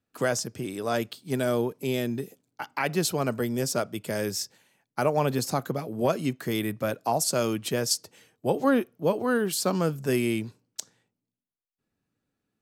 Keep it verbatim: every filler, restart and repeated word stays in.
recipe, like, you know, and I just want to bring this up because I don't want to just talk about what you've created, but also just what were, what were some of the